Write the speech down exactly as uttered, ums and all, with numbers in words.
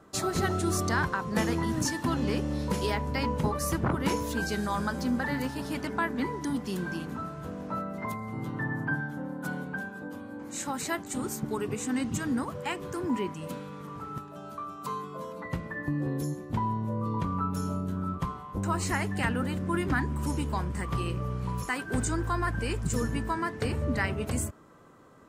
শসার জুসটা আপনারা ইচ্ছে করলে এয়ারটাইট বক্সে ভরে ফ্রিজের নরমাল চেম্বারে রেখে খেতে পারবেন দুই তিন দিন। শসার জুস পরিবেশনের জন্য একদম রেডি। শসায় ক্যালোরির পরিমাণ খুবই কম থাকে, তাই ওজন কমাতে, চর্বি কমাতে, ডায়াবেটিস